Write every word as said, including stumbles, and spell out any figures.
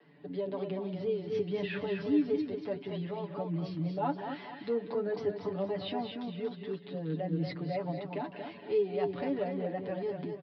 bien organisé, c'est bien choisi, les spectacles vivants comme les cinémas. Donc on a cette programmation qui dure toute l'année scolaire en tout cas, et après la, la période d'été.